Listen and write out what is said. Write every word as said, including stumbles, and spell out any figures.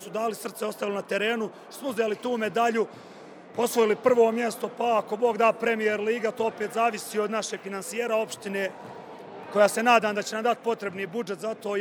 su dali srce, ostali na terenu, smo uzeli tu medalju, osvojili prvo mjesto, pa ako Bog da Premier Liga, to opet zavisi od našeg finansijera opštine, koja se nadam da će nam dati potrebni budžet za to.